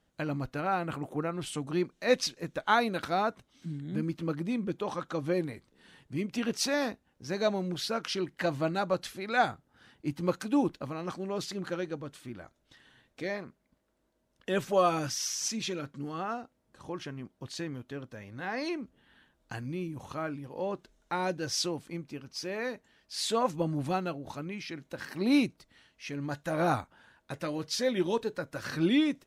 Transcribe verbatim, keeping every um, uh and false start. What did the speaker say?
על המטרה, אנחנו כולנו סוגרים את, את העין אחת mm-hmm. ומתמקדים בתוך הכוונת. ואם תרצה, זה גם המושג של כוונה בתפילה, התמקדות, אבל אנחנו לא עושים כרגע בתפילה. כן? איפה השיא של התנועה? ככל שאני עוצם יותר את העיניים, אני יוכל לראות עד הסוף, אם תרצה, סוף במובן הרוחני של תכלית, של מטרה. אתה רוצה לראות את התכלית,